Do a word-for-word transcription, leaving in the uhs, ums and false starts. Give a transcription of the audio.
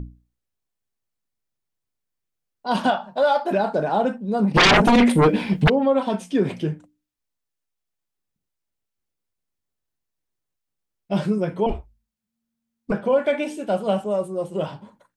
あ、あ、あったね、あったね。あれ、なんだっけ、アールティーエックスごーまるはちきゅうだっけ。あ、そうだ、こう、声かけしてた、そうだ、そうだ、そうだ、そうだ。